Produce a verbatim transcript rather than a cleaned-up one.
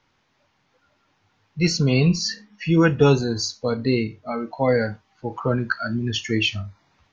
This means fewer doses per day are required for chronic administration.